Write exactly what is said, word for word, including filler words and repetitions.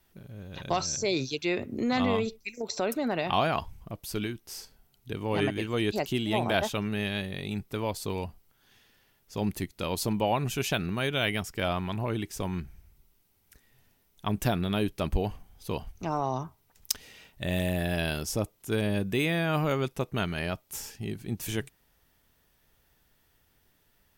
Eh, Vad säger du? När ja. du gick i lågstadiet menar du? Ja, ja, absolut. Det var ju, ja, det vi var ju ett killgäng där som eh, inte var så, så omtyckta. Och som barn så känner man ju det där ganska... Man har ju liksom antennerna utanpå. Så. Ja. Eh, så att eh, det har jag väl tagit med mig. Att inte försöka...